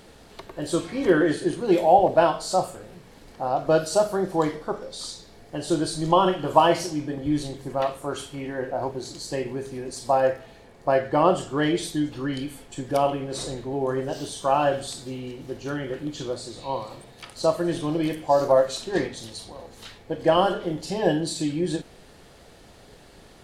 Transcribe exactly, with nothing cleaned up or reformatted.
And so Peter is, is really all about suffering, uh, but suffering for a purpose. And so this mnemonic device that we've been using throughout First Peter, I hope has stayed with you. It's by, by God's grace through grief to godliness and glory, and that describes the, the journey that each of us is on. Suffering is going to be a part of our experience in this world, but God intends to use it